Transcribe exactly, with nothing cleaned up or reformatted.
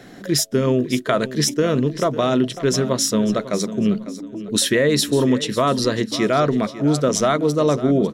cristão e cada cristã no trabalho de preservação da casa comum. Os fiéis foram motivados a retirar uma cruz das águas da lagoa,